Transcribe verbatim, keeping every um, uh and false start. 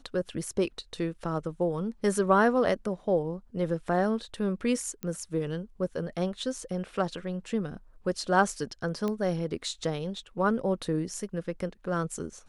with respect to Father Vaughan, his arrival at the Hall never failed to impress Miss Vernon with an anxious and fluttering tremor, which lasted until they had exchanged one or two significant glances.